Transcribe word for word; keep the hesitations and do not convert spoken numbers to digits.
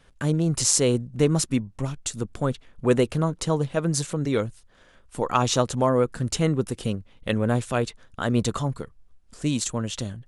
I mean to say, they must be brought to the point where they cannot tell the heavens from the earth. For I shall tomorrow contend with the king, and when I fight, I mean to conquer. Please to understand.